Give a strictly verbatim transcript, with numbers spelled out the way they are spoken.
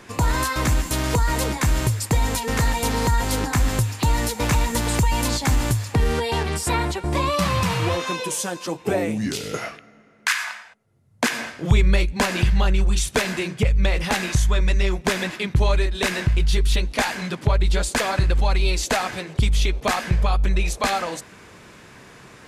Welcome to Saint-Tropez. Oh yeah. We make money, money we spending. Get mad honey, swimming in women. Imported linen, Egyptian cotton. The party just started, the party ain't stopping. Keep shit popping, popping these bottles.